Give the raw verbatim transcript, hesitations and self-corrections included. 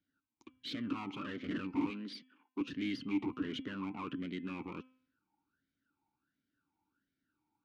Sometimes I overthink things, which leads me to play experimental automated novels.